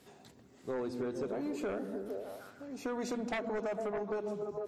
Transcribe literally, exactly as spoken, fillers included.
The Holy Spirit said, are you sure? Are you sure we shouldn't talk about that for a little bit?